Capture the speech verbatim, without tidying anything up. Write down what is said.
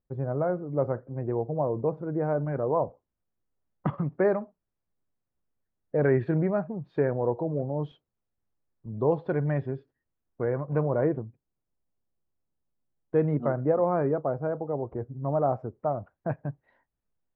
Al final las, las, me llevó como a los dos, tres días de haberme graduado. Pero el registro en Vima se demoró como unos dos, tres meses. Fue demoradito. De ni para No, enviar hojas de vida para esa época porque no me las aceptaban.